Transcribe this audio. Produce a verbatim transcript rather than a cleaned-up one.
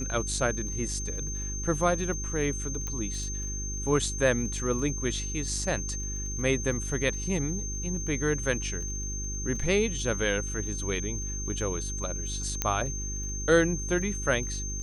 outside in his stead, provided a prey for the police, forced them to relinquish his scent, made them forget him in a bigger adventure, repaid Javert for his waiting, which always flatters a spy, earned thirty francs,